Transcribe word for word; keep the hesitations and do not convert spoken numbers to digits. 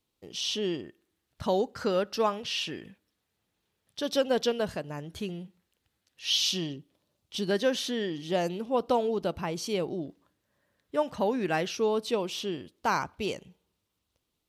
是头壳装屎，这真的真的很难听。屎指的就是人或动物的排泄物，用口语来说就是大便。